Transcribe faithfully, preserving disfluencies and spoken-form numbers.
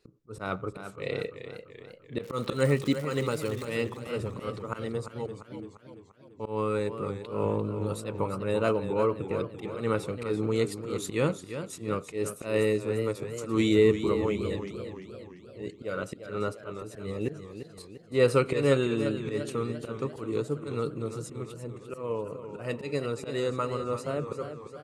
O sea, porque eh, de pronto no es el tipo de animación que hay en comparación con otros animes como o de pronto, no sé, pongámosle Dragon Ball o cualquier tipo de animación que es muy explosiva, sino que esta es una animación fluida de puro movimiento. Y ahora sí tiene unas partes geniales. Y eso que en el, de hecho, un dato curioso, pues no, no sé si mucha gente lo, la gente que no salió del manga no lo sabe, pero